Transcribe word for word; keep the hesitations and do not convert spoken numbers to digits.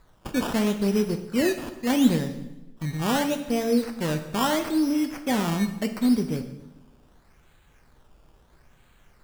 society with great splendor, and all the fairies for a thousand leagues down attended it.